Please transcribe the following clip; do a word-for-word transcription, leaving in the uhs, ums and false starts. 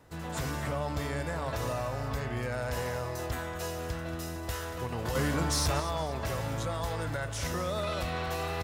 Some call me an outlaw, maybe I am. When the Waylon song comes on in that truck,